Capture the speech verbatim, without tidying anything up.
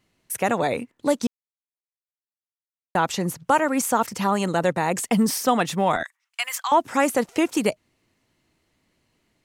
getaway. Like options, buttery soft Italian leather bags, and so much more. And it's all priced at fifty to